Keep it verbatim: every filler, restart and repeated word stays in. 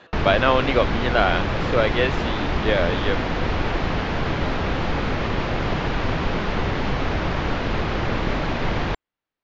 But now only got me lah. So I guess you, yeah, you have,